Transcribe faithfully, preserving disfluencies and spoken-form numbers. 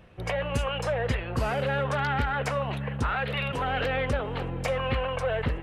என்பது வரவாகும் அதில் மரணம் என்பது